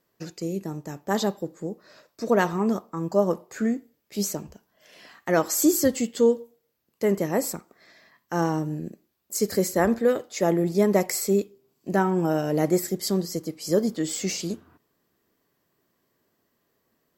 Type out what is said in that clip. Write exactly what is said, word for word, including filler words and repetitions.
ajouter dans ta page à propos pour la rendre encore plus puissante. Alors, si ce tuto t'intéresse, euh, c'est très simple. Tu as le lien d'accès dans euh, la description de cet épisode. Il te suffit